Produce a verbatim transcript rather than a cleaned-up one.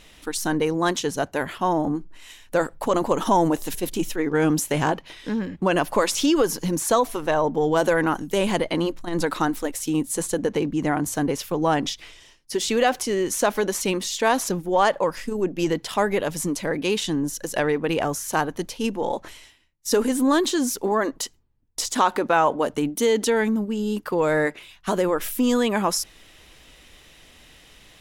for Sunday lunches at their home, their quote-unquote home with the fifty-three rooms they had, mm-hmm. when, of course, he was himself available, whether or not they had any plans or conflicts. He insisted that they be there on Sundays for lunch. So she would have to suffer the same stress of what or who would be the target of his interrogations as everybody else sat at the table. So his lunches weren't to talk about what they did during the week or how they were feeling or how